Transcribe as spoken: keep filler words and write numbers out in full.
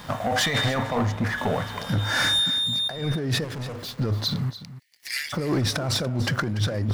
Nou, op zich heel positief scoort. Eigenlijk wil je zeggen dat, dat Gro in staat zou moeten kunnen zijn